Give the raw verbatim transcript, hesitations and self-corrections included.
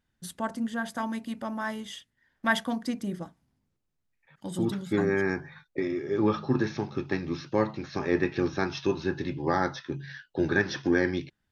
O Sporting já está uma equipa mais, mais competitiva nos últimos Porque anos. eh, eu, a recordação que eu tenho do Sporting são- é daqueles anos todos atribulados, que- com grandes polémicas.